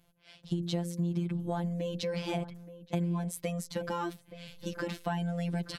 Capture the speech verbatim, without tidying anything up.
He just needed one major hit, and once things took off, he could finally retire.